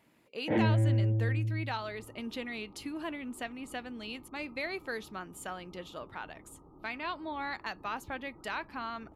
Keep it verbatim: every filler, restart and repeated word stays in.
eight thousand thirty-three dollars and generated two hundred seventy-seven leads my very first month selling digital products. Find out more at boss project dot com